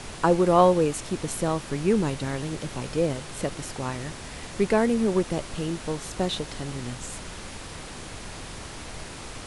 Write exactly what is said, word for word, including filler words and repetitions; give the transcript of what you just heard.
"I would always keep a cell for you, my darling, if I did," said the squire, regarding her with that painful, special tenderness.